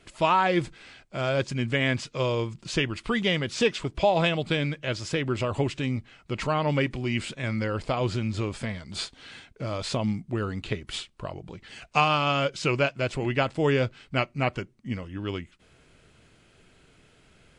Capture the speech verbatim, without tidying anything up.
five. Uh, that's in advance of the Sabres pregame at six with Paul Hamilton as the Sabres are hosting the Toronto Maple Leafs and their thousands of fans, uh, some wearing capes probably. Uh, so that that's what we got for you. Not not that you know you really